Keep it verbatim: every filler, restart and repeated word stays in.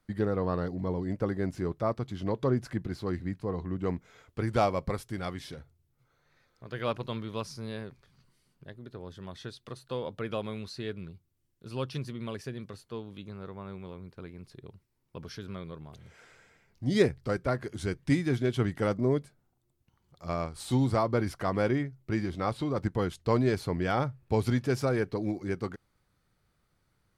vygenerované umelou inteligenciou. Tá totiž notoricky pri svojich výtvoroch ľuďom pridáva prsty navyše. No tak ale potom by vlastne, jak by to bolo, že mal šesť prstov a pridal mu siedmy. Zločinci by mali sedem prstov vygenerované umelou inteligenciou, lebo šesť majú normálne. Nie, to je tak, že ty ideš niečo vykradnúť, a sú zábery z kamery, prídeš na súd a ty povieš, to nie som ja, pozrite sa, je to... Je to...